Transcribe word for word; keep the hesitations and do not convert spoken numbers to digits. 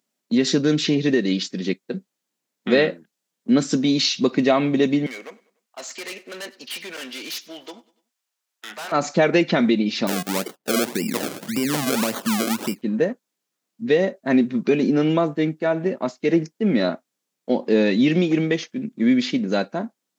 yaşadığım şehri de değiştirecektim. Hmm. Ve nasıl bir iş bakacağımı bile bilmiyorum. Askere gitmeden iki gün önce iş buldum. Ben askerdeyken beni işe aldılar. Öyle söyleyeyim. Denizle başlayacağım şekilde. Ve hani böyle inanılmaz denk geldi. Askere gittim ya. O e, yirmi yirmi beş gün gibi bir şeydi zaten.